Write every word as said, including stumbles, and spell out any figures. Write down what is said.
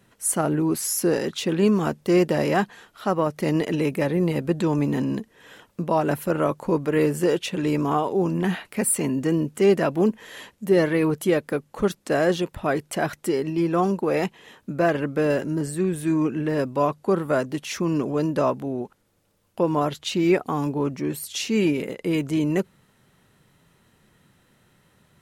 سالوس چلی ماده دایا خباتن لگرین بدومینن. بالفر را کبرز چلیما و نه کسندن تیدابون در ریوتیک کرتاج پای تخت لیلانگوه بر به مزوزو لباکر و دچون وندابو. قمارچی آنگو جوزچی ایدی نک